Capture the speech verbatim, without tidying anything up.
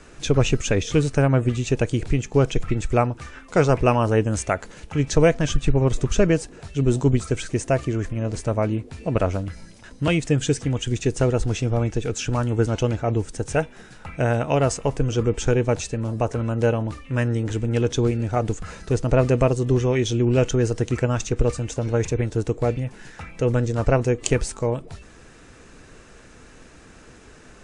trzeba się przejść. Czyli zostawiamy, jak widzicie, takich pięć kółeczek, pięć plam, każda plama za jeden stack. Czyli trzeba jak najszybciej po prostu przebiec, żeby zgubić te wszystkie staki, żebyśmy nie dostawali obrażeń. No i w tym wszystkim oczywiście cały raz musimy pamiętać o trzymaniu wyznaczonych adów C C e, oraz o tym, żeby przerywać tym Battle Menderom mending, żeby nie leczyły innych adów. To jest naprawdę bardzo dużo, jeżeli uleczył je za te kilkanaście procent, czy tam dwadzieścia pięć to jest dokładnie, to będzie naprawdę kiepsko.